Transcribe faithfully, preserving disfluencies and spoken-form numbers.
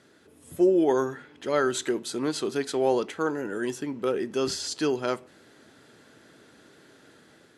four gyroscopes in it, so it takes a while to turn it or anything, but it does still have